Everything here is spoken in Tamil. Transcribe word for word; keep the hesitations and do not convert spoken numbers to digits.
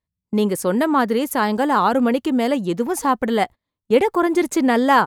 நீங்க சொன்ன மாதிரி சாயங்காலம் ஆறு மணிக்கு மேல எதுவும் சாப்பிடல, எடை குறைஞ்சிருச்சு நல்லா.